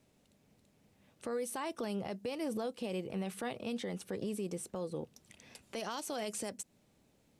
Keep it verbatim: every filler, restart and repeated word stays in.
For recycling, a bin is located in the front entrance for easy disposal. They also accept